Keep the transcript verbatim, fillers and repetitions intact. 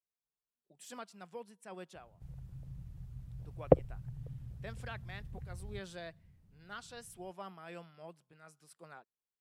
Utrzymać na wodzy całe ciało. Dokładnie tak. Ten fragment pokazuje, że nasze słowa mają moc, by nas doskonalić.